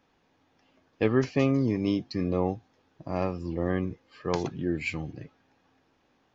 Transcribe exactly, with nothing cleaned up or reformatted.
Everything you need to know, I've learned through your journey.